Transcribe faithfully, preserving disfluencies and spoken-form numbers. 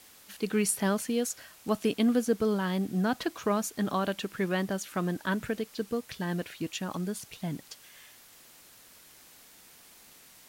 degrees Celsius was the invisible line not to cross in order to prevent us from an unpredictable climate future on this planet.